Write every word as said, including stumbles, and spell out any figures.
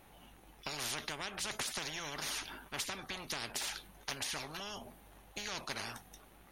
Els acabats exteriors estan pintats en salmó i ocre.